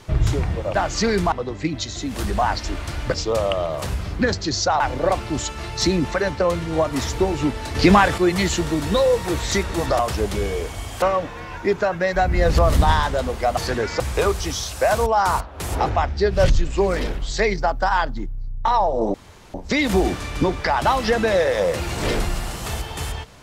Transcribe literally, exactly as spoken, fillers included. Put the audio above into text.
Nasceu em sábado, vinte e cinco de março. Neste sábado, Marrocos se enfrentam em um amistoso que marca o início do novo ciclo da L G B. Então, e também da minha jornada no canal Seleção. Eu te espero lá, a partir das dezoito, seis da tarde, ao vivo, no canal G B.